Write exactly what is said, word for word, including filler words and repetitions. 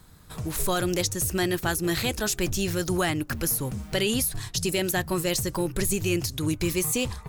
O fórum desta semana faz uma retrospectiva do ano que passou. Para isso, estivemos à conversa com o presidente do I P V C,